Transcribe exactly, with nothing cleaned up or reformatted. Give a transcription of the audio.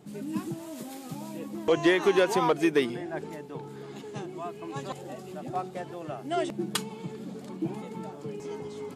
और जे कुछ ऐसी मर्जी दई